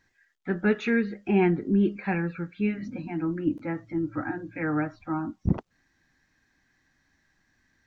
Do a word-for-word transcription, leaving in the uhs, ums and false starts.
The butchers and meat cutters refused to handle meat destined for unfair restaurants.